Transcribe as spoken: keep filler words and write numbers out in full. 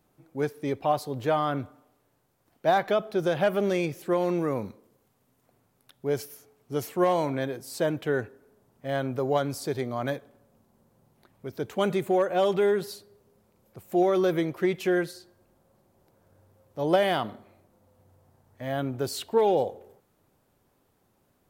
with the Apostle John back up to the heavenly throne room with the throne at its center and the one sitting on it, with the twenty-four elders, the four living creatures, the Lamb, and the scroll.